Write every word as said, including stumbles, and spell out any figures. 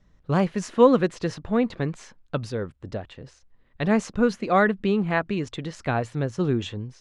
"Life is full of its disappointments," observed the Duchess, "and I suppose the art of being happy is to disguise them as illusions."